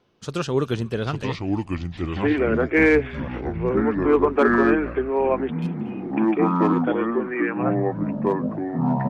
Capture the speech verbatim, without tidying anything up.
Nosotros seguro que es interesante. Nosotros seguro que es interesante. Sí, la verdad que pues, hemos podido contar con él. Tengo amistad con él y demás.